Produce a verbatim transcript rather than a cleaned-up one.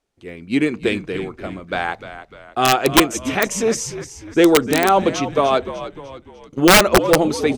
game. You didn't think they were coming back. Uh, against Texas, they were down, but you thought, one, Oklahoma State